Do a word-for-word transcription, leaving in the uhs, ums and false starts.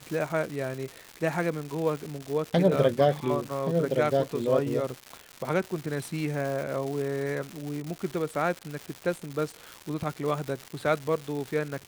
تلاقي حاجة يعني تلاقي حاجة من جوه من جواك حاجة كده بترجعك ل فرحانة حاجة وترجعك بترجعك وانت للوقت ده. صغير، وحاجات كنت ناسيها و... وممكن تبقى ساعات انك تبتسم بس وتضحك لوحدك، وساعات برضو فيها انك